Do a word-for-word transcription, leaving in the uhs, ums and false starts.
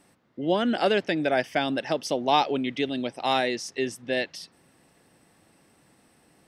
One other thing that I found that helps a lot when you're dealing with eyes is that